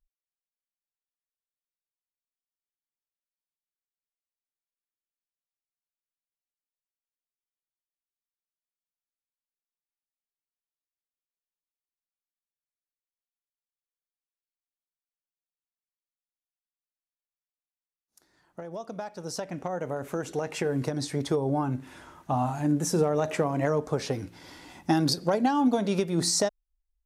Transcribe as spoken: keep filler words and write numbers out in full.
All right, welcome back to the second part of our first lecture in Chemistry two oh one. Uh, and this is our lecture on arrow pushing. And right now I'm going to give you seven